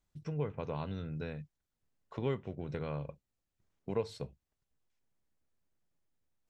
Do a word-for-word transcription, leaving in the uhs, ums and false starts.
이쁜 걸 봐도 안 우는데 그걸 보고 내가 울었어.